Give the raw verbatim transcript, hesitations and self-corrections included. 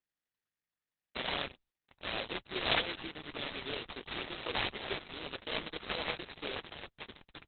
And uh, this year, I always do this again every year. So Jesus said, I can give you in the form of the Torah, the Spirit.